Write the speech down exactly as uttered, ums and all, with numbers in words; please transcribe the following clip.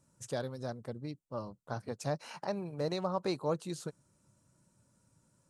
इसके बारे में जानकर भी अ, काफी अच्छा है। एंड मैंने वहां पे एक और चीज सुनी